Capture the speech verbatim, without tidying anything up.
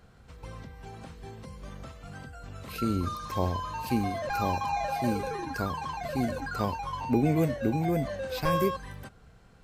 Khỉ thỏ, khỉ thỏ, khỉ thỏ, khỉ thỏ. Đúng luôn, đúng luôn. Sang tiếp.